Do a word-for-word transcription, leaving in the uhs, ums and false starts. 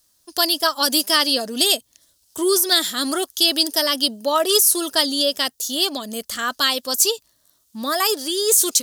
कम्पनीका अधिकारीहरूले क्रुजमा हाम्रो केबिनका लागि बढी शुल्क लिएका थिए भन्ने थाहा पाएपछि मलाई रिस उठ्यो।